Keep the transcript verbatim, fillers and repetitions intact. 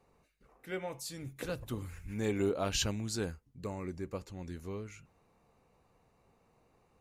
Clémentine Clateau naît le à Chamouzet, dans le département des Vosges.